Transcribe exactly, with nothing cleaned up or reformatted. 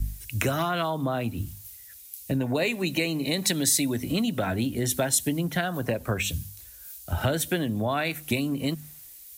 God Almighty. And the way we gain intimacy with anybody is by spending time with that person. A husband and wife gain intimacy